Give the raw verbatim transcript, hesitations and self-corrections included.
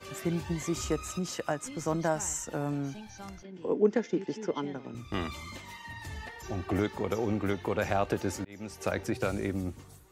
Finden sich jetzt nicht als besonders ähm, unterschiedlich zu anderen. Hm. Und Glück oder Unglück oder Härte des Lebens zeigt sich dann eben